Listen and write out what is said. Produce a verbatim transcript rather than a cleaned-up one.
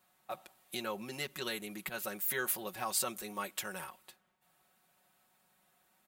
you know, manipulating because I'm fearful of how something might turn out.